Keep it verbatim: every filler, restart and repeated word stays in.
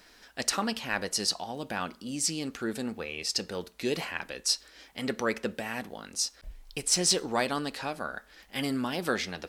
Atomic Habits is all about easy and proven ways to build good habits and to break the bad ones. It says it right on the cover, and in my version of the